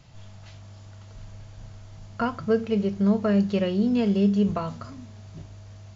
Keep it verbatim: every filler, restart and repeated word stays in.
как выглядит новая героиня леди баг